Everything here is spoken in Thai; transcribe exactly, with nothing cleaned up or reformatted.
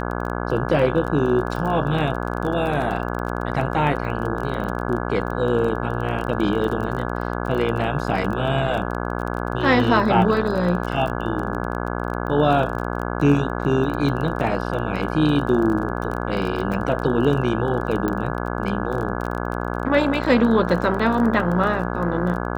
สนใจก็คือชอบมากเพราะว่าทางใต้ทางนู้นเนี่ยภูเก็ตเอ่ยพังงากระบี่เอ่ยตรงนั้นเนี่ยทะเลน้ำใสมากใช่ค่ะเห็นด้วยเลยชอบดูเพราะว่าคือคืออินตั้งแต่สมัยที่ดูไอ้หนังการ์ตูนเรื่องนีโม่เคยดูไหมนีโม่ไม่ไม่เคยดูแต่จำได้ว่ามันดังมากตอนนั้นน่ะ